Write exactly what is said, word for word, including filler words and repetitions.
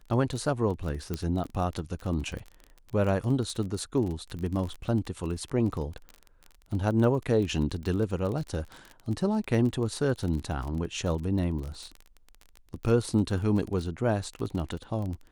I went to several places in that part of the country, where I understood the schools to be most plentifully sprinkled, and had no occasion to deliver a letter until I came to a certain town which shall be nameless. The person to whom it was addressed was not at home,